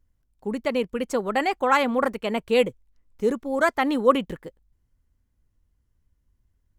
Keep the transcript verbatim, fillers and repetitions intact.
குடித்தண்ணீர் பிடிச்ச உடனே குழாய மூடுறதுக்கு என்ன கேடு? தெரு பூரா தண்ணி ஓடிட்டு இருக்கு.